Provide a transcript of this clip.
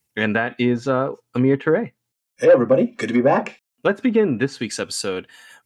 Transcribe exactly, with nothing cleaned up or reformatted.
And that is uh, Amir Touré. Hey, everybody. Good to be back. Let's begin this week's episode